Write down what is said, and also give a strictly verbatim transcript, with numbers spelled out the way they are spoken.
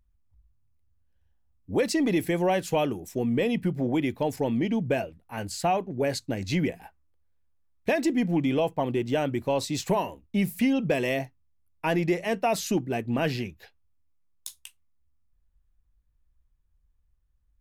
Wetin be the favorite swallow for many people wey dey come from Middle Belt and Southwest Nigeria? Plenty people dey love pounded yam because e strong, e fill belle, and e dey enter soup like magic.